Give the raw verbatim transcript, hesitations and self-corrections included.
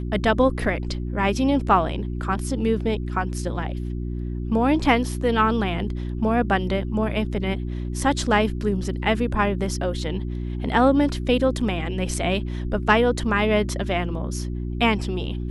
A double current, rising and falling, constant movement, constant life. More intense than on land, more abundant, more infinite, such life blooms in every part of this ocean. An element fatal to man, they say, but vital to myriads of animals, and to me.